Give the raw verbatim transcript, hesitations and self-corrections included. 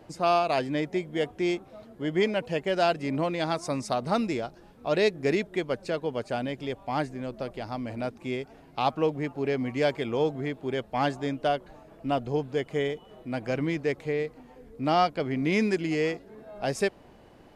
राजनीतिक व्यक्ति, विभिन्न ठेकेदार जिन्होंने यहाँ संसाधन दिया और एक गरीब के बच्चा को बचाने के लिए पाँच दिनों तक यहाँ मेहनत किए। आप लोग भी, पूरे मीडिया के लोग भी पूरे पाँच दिन तक न धूप देखे, न गर्मी देखे, न कभी नींद लिए, ऐसे